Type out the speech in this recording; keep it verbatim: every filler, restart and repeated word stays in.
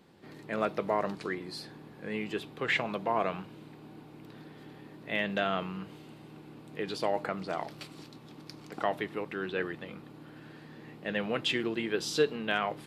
and let the bottom freeze. And then you just push on the bottom, and um, it just all comes out. The coffee filter is everything. And then once you leave it sitting out